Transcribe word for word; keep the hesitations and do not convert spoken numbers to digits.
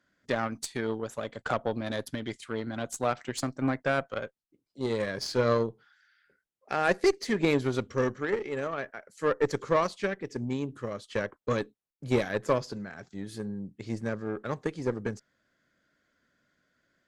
down two with like a couple minutes, maybe three minutes left or something like that. But yeah, so uh, I think two games was appropriate. You know, I, I, for it's a cross check, it's a mean cross check, but yeah, it's Austin Matthews, and he's never. I don't think he's ever been